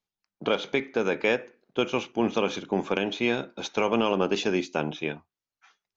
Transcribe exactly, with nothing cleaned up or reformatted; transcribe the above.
Respecte d'aquest, tots els punts de la circumferència es troben a la mateixa distància.